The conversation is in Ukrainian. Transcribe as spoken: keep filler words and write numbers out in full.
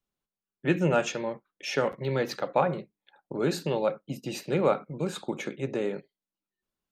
Відзначимо, що німецька пані висунула і здійснила блискучу ідею